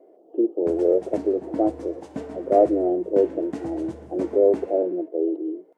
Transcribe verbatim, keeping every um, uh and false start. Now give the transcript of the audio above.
People were a couple of buses, a gardener on toy sometimes, and a girl carrying a baby.